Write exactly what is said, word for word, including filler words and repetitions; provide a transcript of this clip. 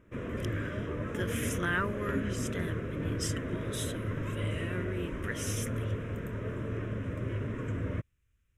The flower stem is also very bristly.